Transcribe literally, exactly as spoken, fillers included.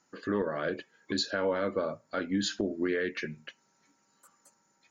Fluoride is however a useful reagent.